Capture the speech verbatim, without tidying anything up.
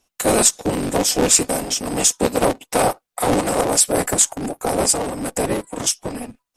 Cadascun dels sol·licitants només podrà optar a una de les beques convocades en la matèria corresponent.